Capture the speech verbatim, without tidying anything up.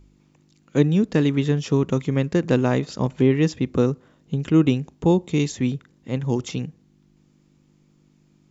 A New television Show documented The Lives of various People including Poh Kay Swee and Ho Ching